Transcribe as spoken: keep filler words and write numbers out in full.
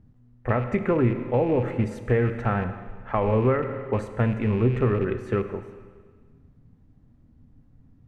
Practically all of his spare time, however, was spent in literary circles.